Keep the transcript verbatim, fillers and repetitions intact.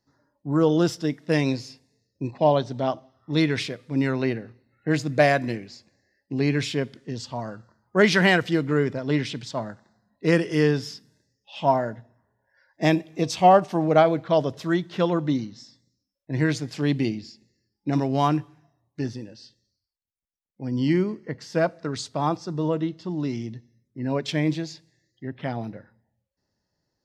realistic things and qualities about leadership when you're a leader. Here's the bad news. Leadership is hard. Raise your hand if you agree with that. Leadership is hard. It is hard. And it's hard for what I would call the three killer bees. And here's the three B's. Number one, busyness. When you accept the responsibility to lead, you know what changes? Your calendar.